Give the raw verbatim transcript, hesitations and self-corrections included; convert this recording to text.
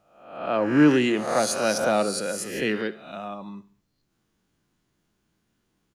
uh, really impressed last out as, as a favorite. Um,